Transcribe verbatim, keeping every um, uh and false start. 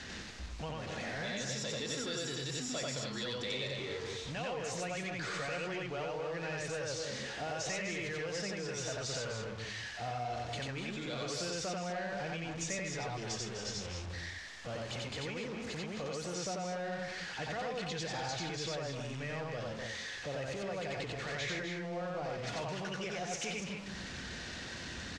Well, my parents? This is, like, this, is, this is like some real data here. No, it's like an incredibly well-organized list. Uh, Sandy, if you're listening to this episode, uh, can we post this somewhere? I mean, Sandy's obviously listening. But can, can, we, can we post this somewhere? I probably could just ask you this by email, but, but I feel like I could pressure you more by publicly asking.